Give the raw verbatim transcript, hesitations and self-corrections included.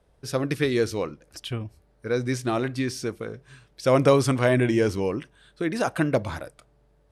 seventy-five years old. It's true. Whereas this knowledge is uh, seven thousand five hundred years old. So it is Akhanda Bharat.